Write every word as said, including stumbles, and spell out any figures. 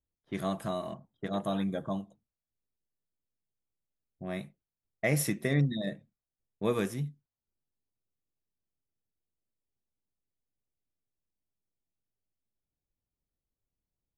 qui rentre en, qui rentre en ligne de compte. Ouais. Hey, c'était une... Ouais, vas-y.